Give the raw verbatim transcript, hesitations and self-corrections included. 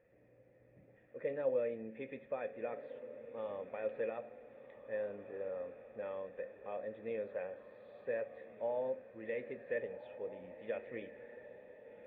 Okay, now we're in P fifty-five Deluxe uh, BIOS setup, and uh, now the, our engineers have set all related settings for the D D R three